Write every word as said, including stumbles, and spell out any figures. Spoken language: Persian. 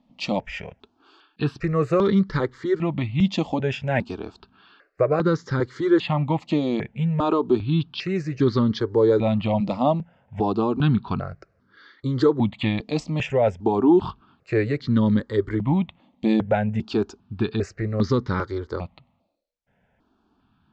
چاپ شد. اسپینوزا این تکفیر رو به هیچ خودش نگرفت و بعد از تکفیرش هم گفت که این مرا به هیچ چیزی جز آنچه باید انجام دهم وادار نمی کند. اینجا بود که اسمش رو از باروخ که یک نام عبری بود به بندیکت د اسپینوزا تغییر داد.